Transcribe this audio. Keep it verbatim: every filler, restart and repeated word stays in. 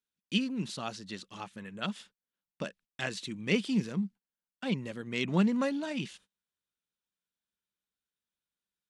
eaten sausages often enough, but as to making them, I never made one in my life.